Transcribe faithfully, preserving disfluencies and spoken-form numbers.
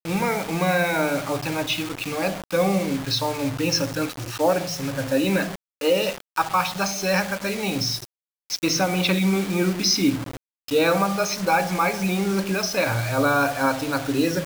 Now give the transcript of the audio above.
Uma, uma alternativa que não é tão, o pessoal não pensa tanto fora de Santa Catarina, é a parte da Serra Catarinense, especialmente ali em Urubici, que é uma das cidades mais lindas aqui da Serra. Ela, ela tem natureza,